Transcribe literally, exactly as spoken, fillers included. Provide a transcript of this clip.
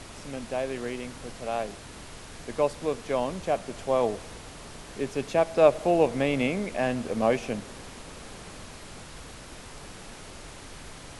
And daily reading for today. The Gospel of John, chapter twelve. It's a chapter full of meaning and emotion.